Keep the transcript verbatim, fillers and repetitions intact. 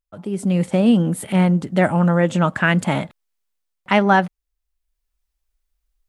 these new things and their own original content. I love